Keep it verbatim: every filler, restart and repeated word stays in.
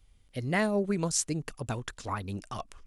And now we must think about climbing up.